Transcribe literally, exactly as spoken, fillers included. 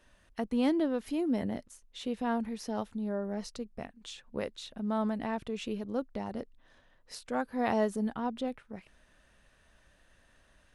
At the end of a few minutes, she found herself near a rustic bench, which, a moment after she had looked at it, struck her as an object